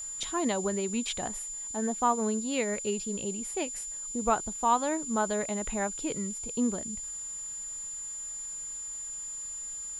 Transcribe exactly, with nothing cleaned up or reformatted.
China when they reached us, and the following year, eighteen eighty-six, we brought the father, mother, and a pair of kittens to England.